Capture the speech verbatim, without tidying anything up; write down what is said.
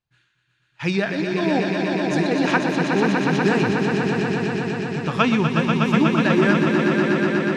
هي إنه زي أي حاجة في الكون في البداية تغير في يوم من الأيام